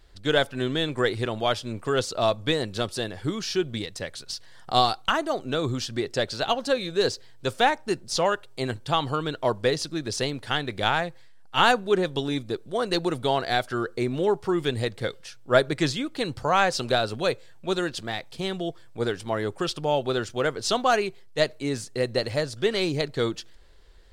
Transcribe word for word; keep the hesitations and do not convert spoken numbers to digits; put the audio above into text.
Good afternoon, men. Great hit on Washington. Chris, uh, Ben jumps in. Who should be at Texas? Uh, I don't know who should be at Texas. I will tell you this. The fact that Sark and Tom Herman are basically the same kind of guy, I would have believed that, one, they would have gone after a more proven head coach, right? Because you can pry some guys away, whether it's Matt Campbell, whether it's Mario Cristobal, whether it's whatever. Somebody that is that has been a head coach